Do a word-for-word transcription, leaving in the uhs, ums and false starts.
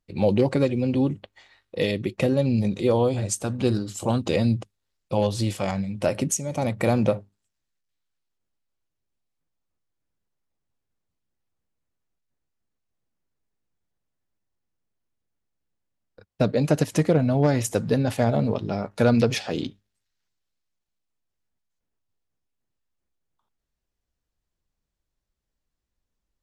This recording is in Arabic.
الموضوع كده اليومين دول آه، بيتكلم ان ال إيه آي هيستبدل الفرونت اند كوظيفة. يعني انت اكيد سمعت عن الكلام ده. طب انت تفتكر ان هو هيستبدلنا فعلا ولا الكلام ده مش حقيقي؟